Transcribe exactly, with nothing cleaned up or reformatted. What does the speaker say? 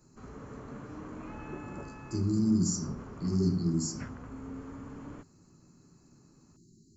Ты не Лиса или Лиса.